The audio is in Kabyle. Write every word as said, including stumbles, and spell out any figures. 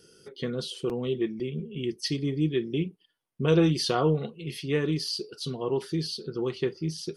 Akken asefru ilelli, yettili d ilelli, mi ara yesɛu ifyar-is d tmeɣruḍt-is d wakat-is.